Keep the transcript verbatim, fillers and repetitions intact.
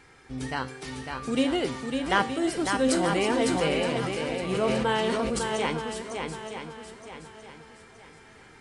우리는 우리는 나쁜 소식을 전해야 할 때 이런 말 하고 싶지 않지 않지 않지